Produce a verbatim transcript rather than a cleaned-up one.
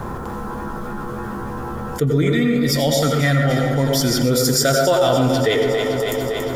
The Bleeding is also Cannibal Corpse's most successful album to date.